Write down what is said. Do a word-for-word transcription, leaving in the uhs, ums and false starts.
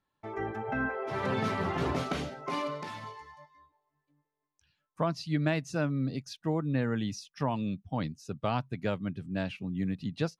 Frans, you made some extraordinarily strong points about the Government of National Unity. Just